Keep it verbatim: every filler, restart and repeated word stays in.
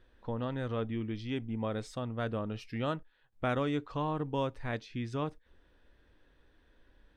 کارکنان رادیولوژی بیمارستان و دانشجویان برای کار با تجهیزات